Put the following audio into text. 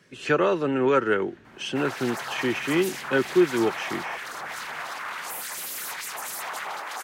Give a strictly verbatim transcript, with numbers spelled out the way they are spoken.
Kraḍ n warraw, snat n teqcicin akked uqcic.